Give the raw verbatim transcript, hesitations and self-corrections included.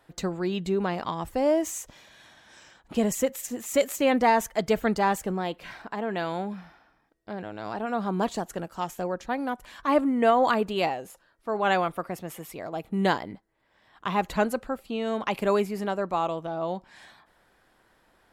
to redo my office, get a sit sit stand desk, a different desk, and like, I don't know. I don't know. I don't know how much that's going to cost though. We're trying not to, I have no ideas for what I want for Christmas this year. Like none. I have tons of perfume. I could always use another bottle though.